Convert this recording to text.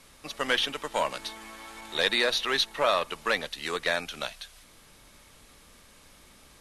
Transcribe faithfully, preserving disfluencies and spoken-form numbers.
permission to perform it. Lady Esther is proud to bring it to you again tonight.